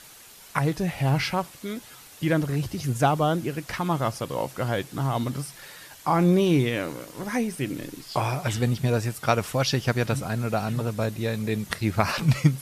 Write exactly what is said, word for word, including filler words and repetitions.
alte Herrschaften, die dann richtig sabbernd ihre Kameras da drauf gehalten haben. Und das, oh nee, weiß ich nicht. Oh, also wenn ich mir das jetzt gerade vorstelle, ich habe ja das ein oder andere bei dir in den privaten